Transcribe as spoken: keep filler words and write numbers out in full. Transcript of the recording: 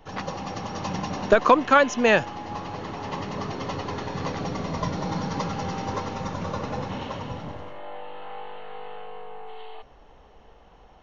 Da kommt keins mehr.